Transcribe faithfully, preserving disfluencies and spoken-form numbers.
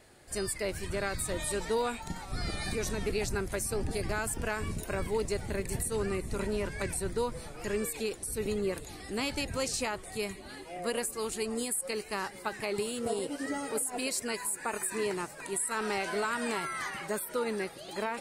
Тенская федерация дзюдо в южнобережном поселке Гаспро проводит традиционный турнир по дзюдо «Крымский сувенир». На этой площадке выросло уже несколько поколений успешных спортсменов и, самое главное, достойных